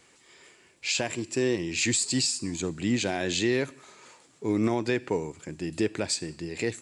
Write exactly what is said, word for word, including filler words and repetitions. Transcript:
Charité et justice nous obligent à agir au nom des pauvres, des déplacés, des réfugiés.